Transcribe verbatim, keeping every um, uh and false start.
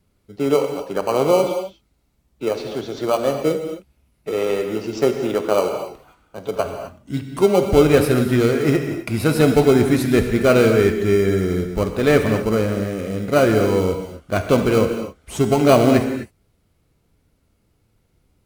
el tiro, lo tira para los dos, y así sucesivamente, eh, dieciséis tiros cada uno, en total. ¿Y cómo podría ser un tiro? Eh, quizás sea un poco difícil de explicar este, por teléfono, por, en, en radio, Gastón, pero supongamos un